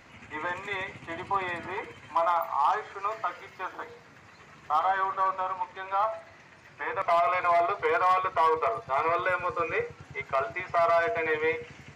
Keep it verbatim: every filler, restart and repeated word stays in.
ఇవన్నీ చెడిపోయేసి మన ఆయుష్ను తగ్గించేస్తాయి. సారాయి ఒకటి అవుతారు, ముఖ్యంగా పేద తాగలేని వాళ్ళు పేదవాళ్ళు తాగుతారు. దానివల్ల ఏమవుతుంది, ఈ కల్తీ సారాయి అయితేనేమి